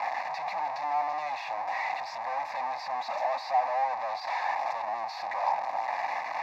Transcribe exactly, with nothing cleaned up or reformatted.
particular denomination. It's the very thing that seems outside all of us that needs to go.